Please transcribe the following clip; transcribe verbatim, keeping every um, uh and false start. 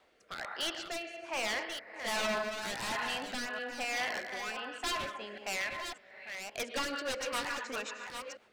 Alright, each base pair, so our adenine thymine pair or guanine cytosine pair, is going to attach to a